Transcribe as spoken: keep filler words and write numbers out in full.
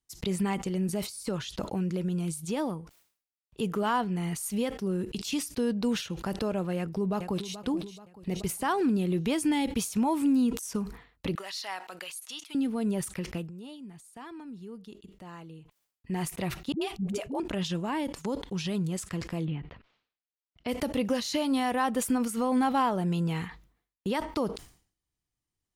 признателен за все, что он для меня сделал, и, главное, светлую и чистую душу, которого я глубоко чту, написал мне любезное письмо в Ниццу, приглашая погостить у него несколько дней на самом юге Италии, на островке, где он проживает вот уже несколько лет. Это приглашение радостно взволновало меня. Я тот